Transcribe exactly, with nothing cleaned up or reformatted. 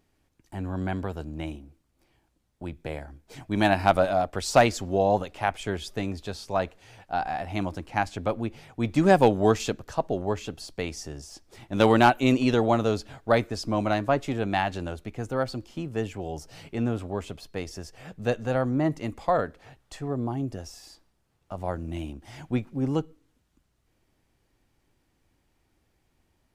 and remember the name we bear. We may not have a, a precise wall that captures things just like uh, at Hamilton Castor, but we, we do have a worship, a couple worship spaces. And though we're not in either one of those right this moment, I invite you to imagine those, because there are some key visuals in those worship spaces that, that are meant in part to remind us of our name. We, we look